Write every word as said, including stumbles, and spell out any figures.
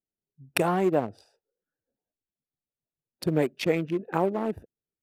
guide us to make change in our life